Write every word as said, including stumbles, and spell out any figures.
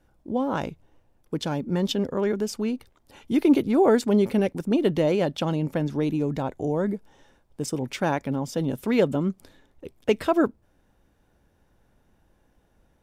Why, which I mentioned earlier this week. You can get yours when you connect with me today at johnny and friends radio dot org. This little track, and I'll send you three of them. They cover